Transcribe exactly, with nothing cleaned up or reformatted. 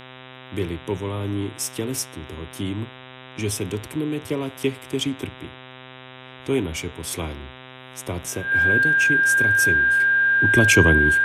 Byli povoláni stělesnit ho tím, že se dotkneme těla těch, kteří trpí. To je naše poslání. Stát se hledači ztracených, utlačovaných,